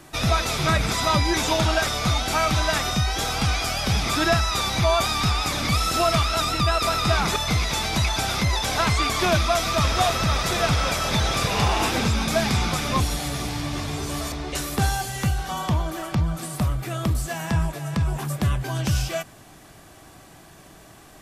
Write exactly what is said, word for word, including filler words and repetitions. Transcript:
Back straight slow, use all the legs, pound the legs. Good up, five, one up, that's it, now back down. That's it, good, well done, well done, good effort. Oh, it's the best, my God. It's early in the morning, the sun comes out, that's not one shit.